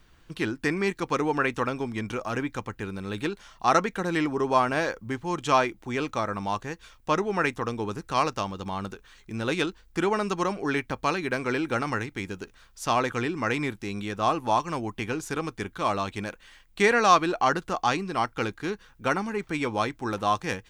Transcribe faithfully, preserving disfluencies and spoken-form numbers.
தென்மேற்கு பருவமழை தொடங்கும் என்று அறிவிக்கப்பட்டிருந்த நிலையில் அரபிக்கடலில் உருவான பிபோர்ஜாய் புயல் காரணமாக பருவமழை தொடங்குவது காலதாமதமானது. இந்நிலையில் திருவனந்தபுரம் உள்ளிட்ட பல இடங்களில் கனமழை பெய்தது. சாலைகளில் மழைநீர் தேங்கியதால் வாகன ஓட்டிகள் சிரமத்திற்கு ஆளாகினர். கேரளாவில் அடுத்த ஐந்து நாட்களுக்கு கனமழை பெய்ய வாய்ப்புள்ளதாக